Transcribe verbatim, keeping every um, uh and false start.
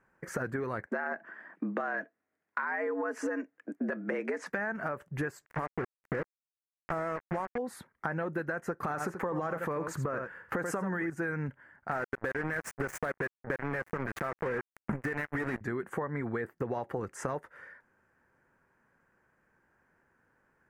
I do like that, but I wasn't the biggest fan of just chocolate chip uh, waffles. I know that that's a classic, classic for a lot of folks, folks but, but for some, some reason, uh, the bitterness, the slight bitterness from the chocolate didn't really do it for me with the waffle itself.